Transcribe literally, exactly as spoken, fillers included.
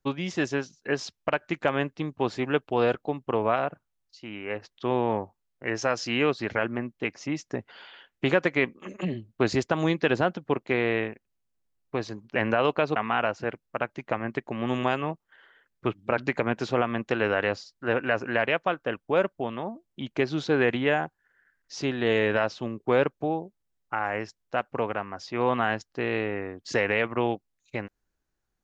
tú dices, es, es prácticamente imposible poder comprobar si esto es así o si realmente existe. Fíjate que, pues sí está muy interesante porque, pues en, en dado caso, llamar a ser prácticamente como un humano, pues Ujú. prácticamente solamente le darías, le, le- le haría falta el cuerpo, ¿no? ¿Y qué sucedería si le das un cuerpo a esta programación, a este cerebro